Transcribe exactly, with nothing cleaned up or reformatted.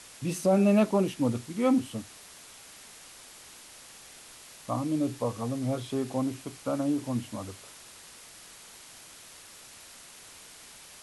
Biz seninle ne konuşmadık biliyor musun? Tahmin et bakalım, her şeyi konuştuk da neyi konuşmadık?